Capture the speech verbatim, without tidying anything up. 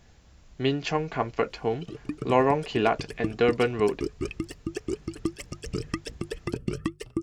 Min Chong Comfort Home, Lorong Kilat and Durban Road.